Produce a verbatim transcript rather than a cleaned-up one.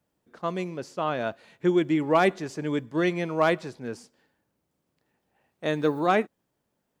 coming Messiah who would be righteous and who would bring in righteousness. And the right